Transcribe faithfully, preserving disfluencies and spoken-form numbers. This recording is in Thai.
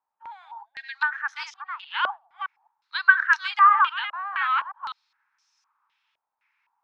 แต่มันบังคับได้ที่ไหนแล้วมันบังคับไม่ได้หรอกนะ